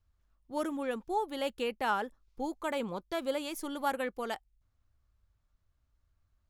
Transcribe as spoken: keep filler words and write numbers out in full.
ஒரு முழம் பூ விலை கேட்டால் பூக்கடை மொத்த விலையை சொல்லுவார்கள் போல.